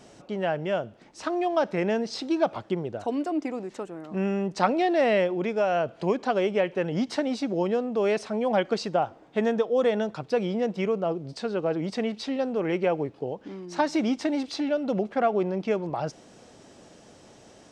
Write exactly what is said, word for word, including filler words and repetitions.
바뀌냐면 상용화되는 시기가 바뀝니다. 점점 뒤로 늦춰져요. 음, 작년에 우리가 도요타가 얘기할 때는 이천이십오 년도에 상용할 것이다 했는데 올해는 갑자기 이 년 뒤로 늦춰져가지고 이천이십칠 년도를 얘기하고 있고 음. 사실 이천이십칠 년도 목표로 하고 있는 기업은 많습니다.